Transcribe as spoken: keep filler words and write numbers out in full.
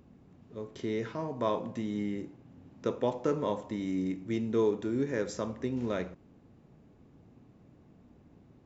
okay how about the the bottom of the window do you have something like